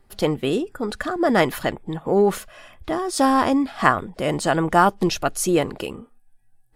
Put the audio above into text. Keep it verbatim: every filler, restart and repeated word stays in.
auf den Weg und kam an einen fremden Hof. Da sah ein Herrn, der in seinem Garten spazieren ging.